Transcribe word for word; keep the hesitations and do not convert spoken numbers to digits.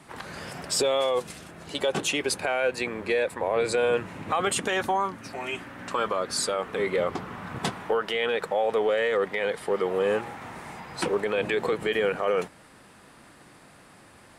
So he got the cheapest pads you can get from AutoZone. How much you pay for them? twenty. twenty bucks, so there you go. Organic all the way, organic for the win. So we're gonna do a quick video on how to